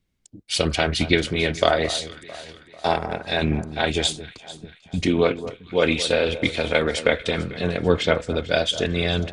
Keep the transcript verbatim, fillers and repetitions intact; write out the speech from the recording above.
Sometimes he gives me advice, uh, and I just do what what he says because I respect him, and it works out for the best in the end.